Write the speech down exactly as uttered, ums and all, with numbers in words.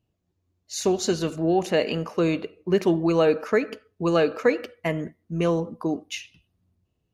Sources of water include Little Willow Creek, Willow Creek, and Mill Gulch.